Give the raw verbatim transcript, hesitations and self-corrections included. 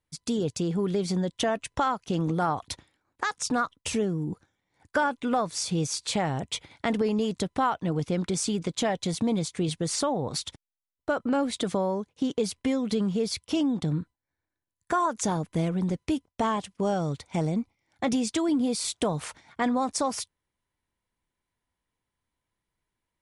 deity who lives in the church parking lot. That's not true. God loves his church, and we need to partner with him to see the church's ministries resourced. But most of all, he is building his kingdom. God's out there in the big bad world, Helen, and he's doing his stuff and wants us